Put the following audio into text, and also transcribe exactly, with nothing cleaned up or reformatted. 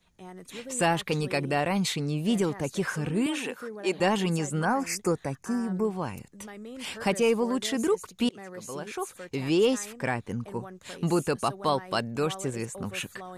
Сашка никогда раньше не видел таких рыжих и даже не знал, что такие бывают. Хотя его лучший друг, Петька Балашов, весь в крапинку, будто попал под дождь из веснушек.